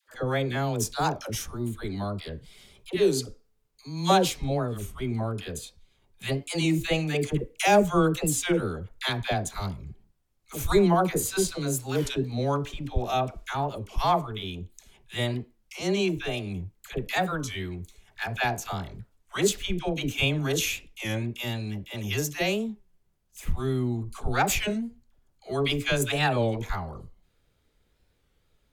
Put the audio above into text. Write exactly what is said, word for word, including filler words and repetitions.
Right now, it's not a true free market. It is much more of a free market than anything they could ever consider at that time. The free market system has lifted more people up out of poverty than anything could ever do at that time. Rich people became rich in, in, in his day through corruption or because they had all the power.